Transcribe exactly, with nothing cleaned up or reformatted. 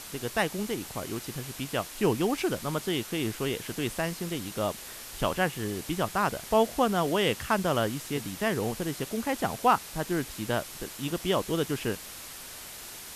这个代工这一块，尤其它是比较具有优势的。那么这也可以说也是对三星的一个挑战是比较大的。包括呢，我也看到了一些李在镕他的一些公开讲话，他就是提的一个比较多的就是